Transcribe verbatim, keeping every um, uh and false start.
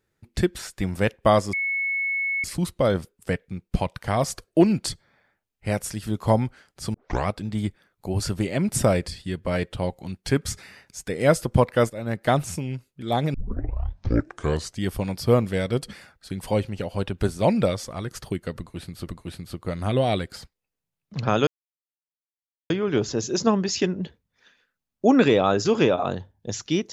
Tipps, dem Wettbasis Fußballwetten-Podcast und herzlich willkommen zum Start in die große W M-Zeit hier bei Talk und Tipps. Das ist der erste Podcast einer ganzen langen Podcast, die ihr von uns hören werdet. Deswegen freue ich mich auch heute besonders, Alex Troika begrüßen zu begrüßen zu können. Hallo Alex. Hallo Julius. Es ist noch ein bisschen unreal, surreal. Es geht